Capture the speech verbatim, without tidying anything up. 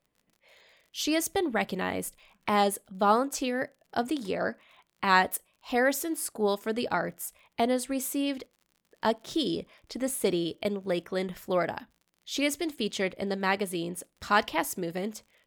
She has been recognized as Volunteer of the Year at Harrison School for the Arts and has received a key to the city in Lakeland, Florida. She has been featured in the magazines Podcast Movement,